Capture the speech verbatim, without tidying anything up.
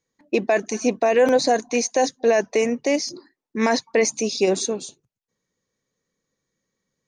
Y participaron los artistas platenses más prestigiosos.